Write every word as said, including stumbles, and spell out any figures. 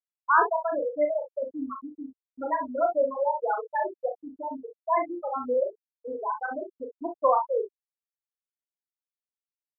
आज आपण एखाद्या व्यक्तीची माहिती मला न देणाऱ्या व्यावसायिक व्यक्तीच्या निष्काळजीपणामुळे हे वातावरण खुपमुक्त आहे.